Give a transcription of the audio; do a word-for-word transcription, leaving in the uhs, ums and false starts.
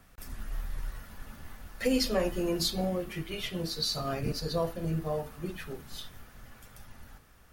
Peacemaking in smaller traditional societies has often involved rituals.